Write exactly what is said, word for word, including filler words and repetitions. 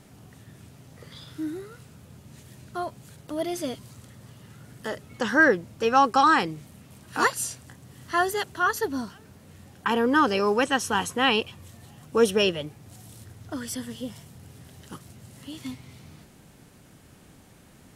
Huh? Oh, what is it? Uh, the herd. They've all gone. What? Uh, How is that possible? I don't know. They were with us last night. Where's Raven? Oh, he's over here. Oh. Raven.